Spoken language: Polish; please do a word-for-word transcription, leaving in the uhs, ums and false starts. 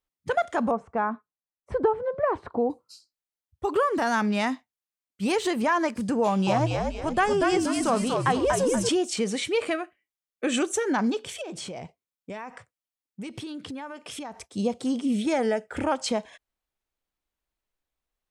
To Matka Boska. W cudownym blasku. Pogląda na mnie. Bierze wianek w dłonie, podaje, podaje Jezusowi, Jezusowi, a Jezus, Jezus dziecię z uśmiechem rzuca na mnie kwiecie. Jak wypiękniałe kwiatki, jak ich wiele, krocie.